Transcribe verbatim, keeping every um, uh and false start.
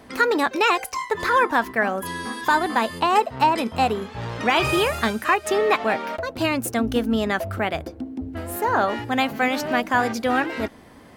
Coming up next, the Powerpuff Girls, followed by Ed, Edd, and Eddy, right here on Cartoon Network. My parents don't give me enough credit. So, when I furnished my college dorm with